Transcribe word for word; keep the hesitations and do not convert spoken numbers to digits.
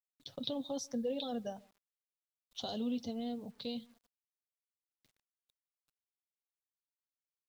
قلت لهم خلاص اسكندريه الغردقه، فقالوا لي تمام اوكي.